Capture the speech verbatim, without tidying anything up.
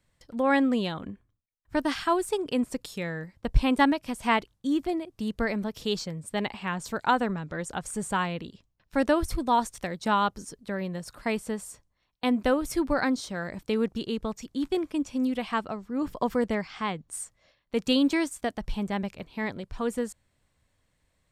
Lauren Leone. For the housing insecure, the pandemic has had even deeper implications than it has for other members of society. For those who lost their jobs during this crisis, and those who were unsure if they would be able to even continue to have a roof over their heads, the dangers that the pandemic inherently poses